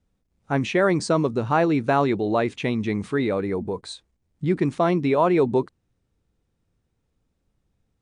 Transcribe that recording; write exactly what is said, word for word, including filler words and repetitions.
I'm sharing some of the highly valuable life-changing free audiobooks. You can find the audiobook